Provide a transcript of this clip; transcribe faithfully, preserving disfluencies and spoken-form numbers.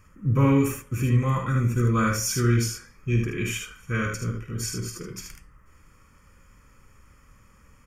both the more and the last serious Yiddish theatre persisted.